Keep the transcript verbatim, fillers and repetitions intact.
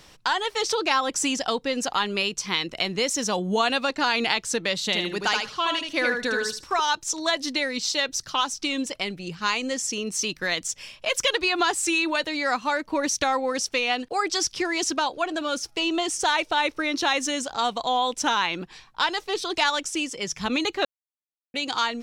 Unofficial Galaxies opens on May tenth, and this is a one-of-a-kind exhibition with, with iconic, iconic characters, characters, props, legendary ships, costumes, and behind-the-scenes secrets. It's going to be a must-see whether you're a hardcore Star Wars fan or just curious about one of the most famous sci-fi franchises of all time. Unofficial Galaxies is coming to on